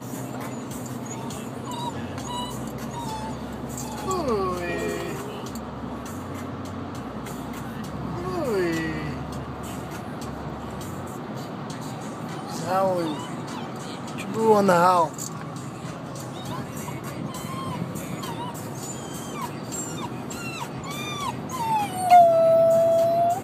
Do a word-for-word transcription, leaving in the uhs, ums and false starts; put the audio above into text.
Uy. Uy. Saúde. Boa na hal.